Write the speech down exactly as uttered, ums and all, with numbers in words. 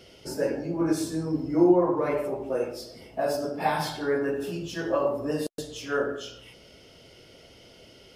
is that you would assume your rightful place as the pastor and the teacher of this church.